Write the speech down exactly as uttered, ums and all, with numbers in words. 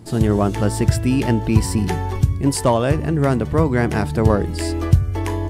on your OnePlus sixty and P C. Install it and run the program afterwards.